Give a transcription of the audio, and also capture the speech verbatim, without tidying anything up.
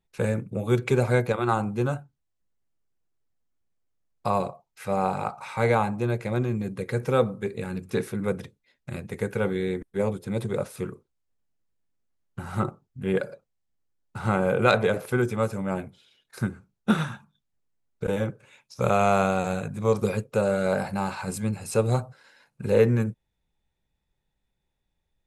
فاهم؟ وغير كده حاجة كمان عندنا. اه، فحاجة عندنا كمان ان الدكاترة ب... يعني بتقفل بدري. يعني الدكاترة بي... بياخدوا تيمات وبيقفلوا. بي... لا، بيقفلوا تيماتهم يعني. فاهم؟ فدي برضه حتة احنا حاسبين حسابها، لان